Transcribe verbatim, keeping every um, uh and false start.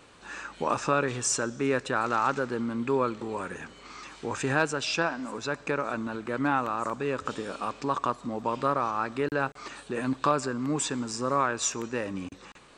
وآثاره السلبية على عدد من دول جواره. وفي هذا الشأن أذكر أن الجامعة العربية قد أطلقت مبادرة عاجلة لإنقاذ الموسم الزراعي السوداني